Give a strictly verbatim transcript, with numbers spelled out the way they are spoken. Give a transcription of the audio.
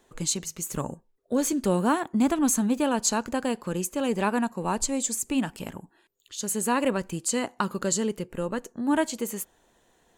and Chips Bistro. Osim toga, nedavno sam vidjela čak da ga je koristila i Dragana Kovačević u Spinakeru. Što se Zagreba tiče, ako ga želite probat, morat ćete se